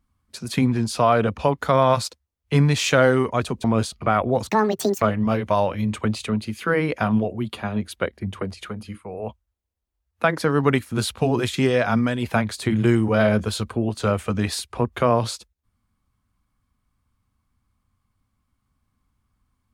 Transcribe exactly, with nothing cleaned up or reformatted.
to the Teams Insider podcast. In this show, I talk to us about what's going on with Teams Phone Mobile in twenty twenty-three and what we can expect in twenty twenty-four. Thanks everybody for the support this year, and many thanks to Lou Ware, the supporter for this podcast.